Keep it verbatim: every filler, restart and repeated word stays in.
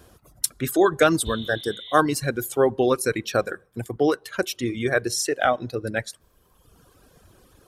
Before guns were invented, armies had to throw bullets at each other, and if a bullet touched you, you had to sit out until the next one.